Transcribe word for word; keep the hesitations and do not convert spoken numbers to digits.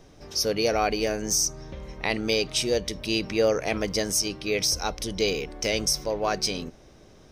So dear audience, and make sure to keep your emergency kits up to date. Thanks for watching.